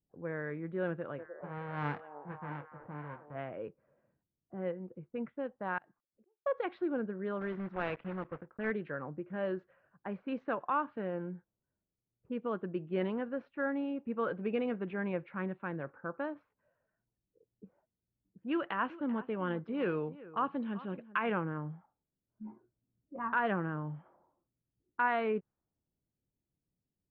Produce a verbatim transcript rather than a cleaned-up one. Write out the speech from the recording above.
where you're dealing with it like a day. And I think that that that's actually one of the real reasons why I came up with a clarity journal, because I see so often people at the beginning of this journey, people at the beginning of the journey of trying to find their purpose, if you ask them what they want to do, oftentimes they're like, I don't know. Yeah. I don't know. I